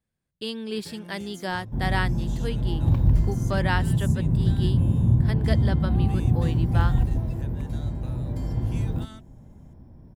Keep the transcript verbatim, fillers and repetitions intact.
ꯏꯪ ꯂꯤꯁꯤꯡ ꯑꯅꯤꯒ ꯇꯔꯥꯅꯤꯊꯣꯢꯒꯤ ꯎꯄ ꯔꯥꯁꯇ꯭ꯔꯄꯇꯤꯒꯤ ꯈꯟꯒꯠꯂꯕ ꯃꯤꯍꯨꯠ ꯑꯣꯏꯔꯤꯕ